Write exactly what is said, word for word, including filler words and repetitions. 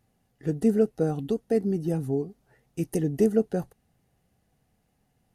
Le développeur d'OpenMediaVault était le développeur